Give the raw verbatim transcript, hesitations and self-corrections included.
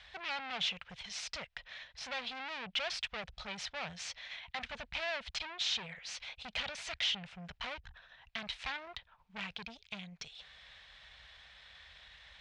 The man measured with his stick, so that he knew just where the place was, and with a pair of tin shears he cut a section from the pipe and found Raggedy Andy.